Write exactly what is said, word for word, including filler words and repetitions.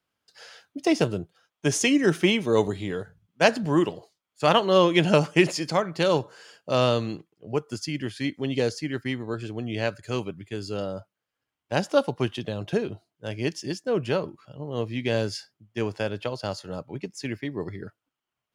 Let me tell you something. The cedar fever over here, that's brutal. So I don't know, you know, it's it's hard to tell um, what the cedar when you got cedar fever versus when you have the COVID, because uh, that stuff will put you down too. Like it's it's no joke. I don't know if you guys deal with that at y'all's house or not, but we get the cedar fever over here.